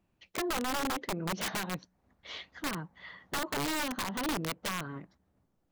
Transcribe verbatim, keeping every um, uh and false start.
ก็เลยไม่ได้นึกถึงน้องช้างค่ะแล้วคุณแม่ล่ะคะถ้าอยู่ในป่า